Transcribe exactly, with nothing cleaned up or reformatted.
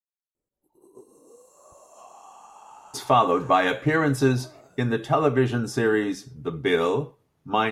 Followed by appearances in the television series "The Bill", "My